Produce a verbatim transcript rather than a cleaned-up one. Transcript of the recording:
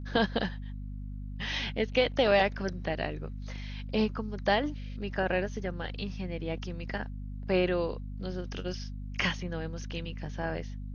Es que te voy a contar algo. Eh, como tal, mi carrera se llama Ingeniería Química, pero nosotros casi no vemos química, ¿sabes?